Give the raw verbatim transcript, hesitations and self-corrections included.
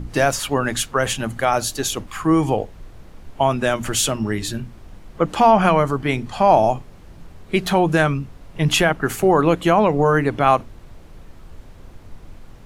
deaths were an expression of God's disapproval on them for some reason. But Paul, however, being Paul, he told them in chapter four, look, y'all are worried about